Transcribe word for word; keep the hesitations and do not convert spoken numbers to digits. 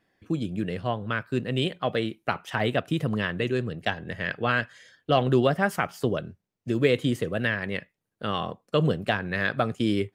ผู้หญิงอยู่ในห้องมากขึ้นอันนี้เอาไปปรับใช้กับที่ทำงานได้ด้วยเหมือนกันนะฮะว่าลองดูว่าถ้าสัดส่วนหรือเวทีเสวนาเนี่ยเอ่อก็เหมือนกันนะฮะบางที